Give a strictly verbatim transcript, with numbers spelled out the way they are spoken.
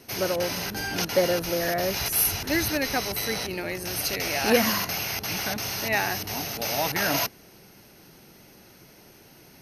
little bit of lyrics. There's been a couple freaky noises too, yeah. Yeah. Okay. Yeah. Well, we'll all hear them.